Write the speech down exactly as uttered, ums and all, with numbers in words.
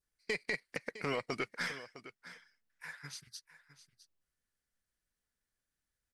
الموضوع الموضوع